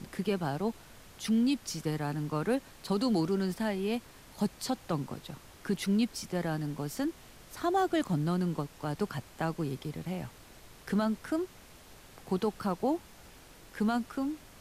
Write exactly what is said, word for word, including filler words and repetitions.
그게 바로 중립지대라는 거를 저도 모르는 사이에 거쳤던 거죠. 그 중립지대라는 것은 사막을 건너는 것과도 같다고 얘기를 해요. 그만큼 고독하고 그만큼